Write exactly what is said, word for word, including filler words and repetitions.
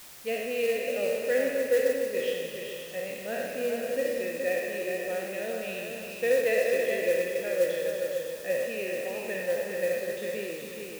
Yet he is of further disposition, and it must be insisted that he is by no means so destitute of intelligence as he is often represented to be.